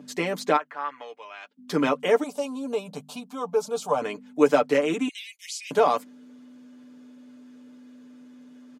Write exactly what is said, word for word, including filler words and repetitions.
Stamps dot com mobile app to mail everything you need to keep your business running with up to eighty-nine percent off.